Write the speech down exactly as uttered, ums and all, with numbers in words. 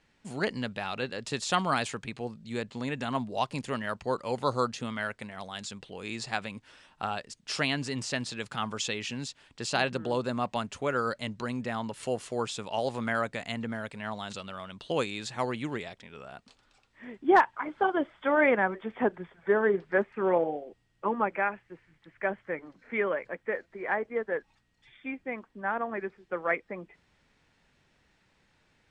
written about it. Uh, to summarize for people, you had Lena Dunham walking through an airport, overheard two American Airlines employees having uh, trans-insensitive conversations, decided mm-hmm. to blow them up on Twitter and bring down the full force of all of America and American Airlines on their own employees. How are you reacting to that? Yeah, I saw this story and I just had this very visceral, oh my gosh, this is disgusting feeling. Like the, the idea that she thinks not only this is the right thing to